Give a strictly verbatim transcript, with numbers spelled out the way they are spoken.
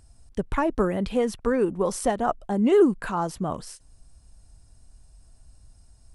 The Piper and his brood will set up a new cosmos.